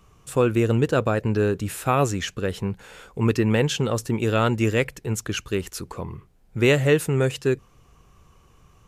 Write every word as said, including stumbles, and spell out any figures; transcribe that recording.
Voll wären Mitarbeitende, die Farsi sprechen, um mit den Menschen aus dem Iran direkt ins Gespräch zu kommen. Wer helfen möchte,